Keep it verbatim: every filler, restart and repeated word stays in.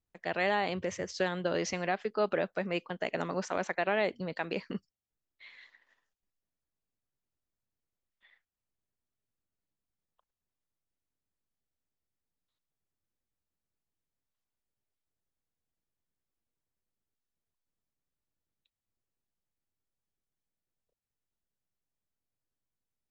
la carrera, empecé estudiando diseño gráfico, pero después me di cuenta de que no me gustaba esa carrera y me cambié.